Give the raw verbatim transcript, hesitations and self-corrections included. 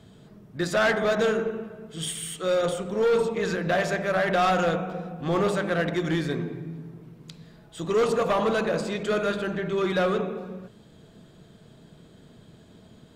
Decide whether uh, sucrose is disaccharide or uh, monosaccharide. Give reason. Sucrose का formula क्या? C twelve H twenty-two O eleven